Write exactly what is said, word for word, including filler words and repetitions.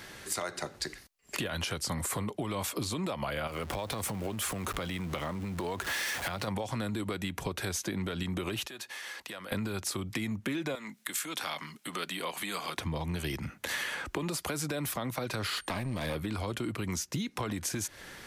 Zeittaktik. Die Einschätzung von Olaf Sundermeier, Reporter vom Rundfunk Berlin-Brandenburg. Er hat am Wochenende über die Proteste in Berlin berichtet, die am Ende zu den Bildern geführt haben, über die auch wir heute Morgen reden. Bundespräsident Frank-Walter Steinmeier will heute übrigens die Polizisten